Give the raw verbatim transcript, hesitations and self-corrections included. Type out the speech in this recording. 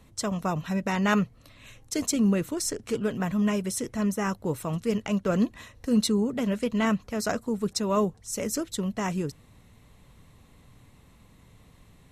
trong vòng hai mươi ba năm. Chương trình mười phút sự kiện luận bàn hôm nay với sự tham gia của phóng viên Anh Tuấn, thường trú Đài Nói Việt Nam theo dõi khu vực châu Âu sẽ giúp chúng ta hiểu